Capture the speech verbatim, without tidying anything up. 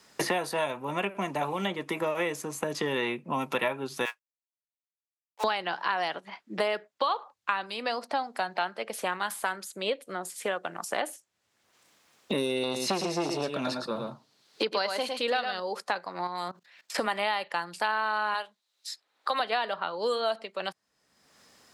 O sea, o sea, vos me recomendás una y yo te digo, oye, eso está chévere, o me podría gustar. Bueno, a ver, de pop, a mí me gusta un cantante que se llama Sam Smith, no sé si lo conoces. Eh, sí, sí, sí, sí, sí, lo conozco. Y por ese estilo, estilo me gusta como su manera de cantar, cómo lleva los agudos, tipo, no